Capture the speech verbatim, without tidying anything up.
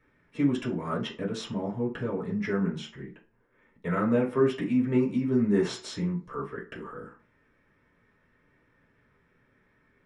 He was to lodge at a small hotel in Jermyn Street, and on that first evening even this seemed perfect to her.